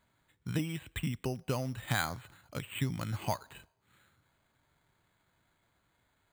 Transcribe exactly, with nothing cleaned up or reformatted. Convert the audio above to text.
These people don't have a human heart.